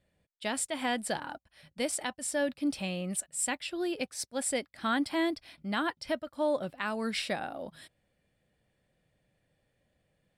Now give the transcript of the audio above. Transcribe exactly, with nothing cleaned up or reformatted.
Just a heads up, this episode contains sexually explicit content not typical of our show.